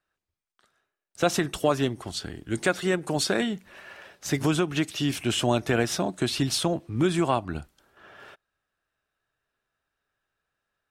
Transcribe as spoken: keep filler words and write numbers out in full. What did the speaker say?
Ça, c'est le troisième conseil. Le quatrième conseil, c'est que vos objectifs ne sont intéressants que s'ils sont mesurables.